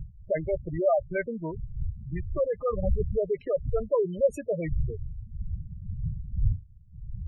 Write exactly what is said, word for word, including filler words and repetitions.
ତାଙ୍କ ପ୍ରିୟ ଆଥଲେଟଙ୍କୁ ବିଶ୍ୱ ରେକର୍ଡ ଭାଙ୍ଗୁଥିବା ଦେଖି ଅତ୍ୟନ୍ତ ଉଲ୍ଲସିତ ହୋଇଥିଲେ।